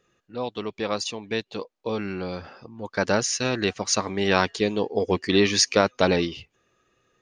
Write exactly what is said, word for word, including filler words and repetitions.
Lors de l'opération Beit ol-Moqaddas, les forces armées irakiennes ont reculé jusqu'à Talaï.